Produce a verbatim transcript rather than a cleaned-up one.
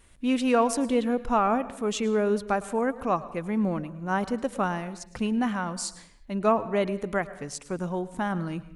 Beauty also did her part, for she rose by four o'clock every morning, lighted the fires, cleaned the house, and got ready the breakfast for the whole family.